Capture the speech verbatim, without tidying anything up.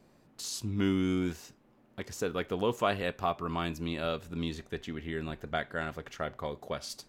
smooth. Like I said, like the lo-fi hip hop reminds me of the music that you would hear in like the background of like a Tribe Called Quest